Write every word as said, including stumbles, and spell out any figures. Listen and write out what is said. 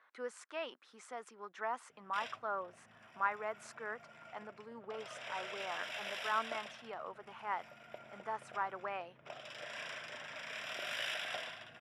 To escape, he says he will dress in my clothes, my red skirt and the blue waist I wear, and the brown mantilla over the head, and thus ride away.